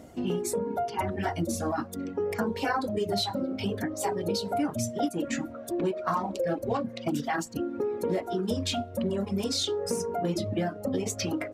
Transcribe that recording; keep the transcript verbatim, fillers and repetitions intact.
paste, Canva, and so on. Compared with the sharpening paper, sublimation film is easy to whip out the work and dusting. The imaging illuminations with realistic